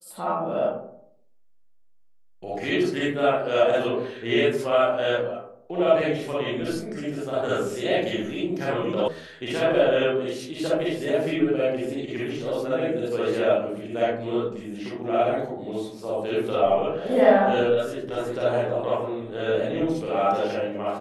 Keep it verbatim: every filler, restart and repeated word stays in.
habe. Okay, das klingt nach, äh, also jetzt mal äh, unabhängig von den Nüssen, klingt es nach einer sehr geringen Kalorien. Ich habe äh, ich, ich hab mich sehr viel mit meinem Gewicht auseinandergesetzt, weil ich ja, wie gesagt, nur diese Schokolade angucken muss und es auf der Hüfte habe. Ja. Äh, dass ich, dass ich dann halt auch noch einen äh, Ernährungsberaterschein gemacht